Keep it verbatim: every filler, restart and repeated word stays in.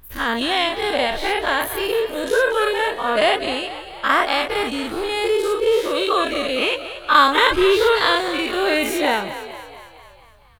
স্থানীয় একটা ব্যবসার কাছ থেকে প্রচুর পরিমাণ অর্ডার পেয়ে আর একটা দীর্ঘমেয়াদী চুক্তি সই করতে পেরে আমরা ভীষণ আনন্দিত হয়েছিলাম।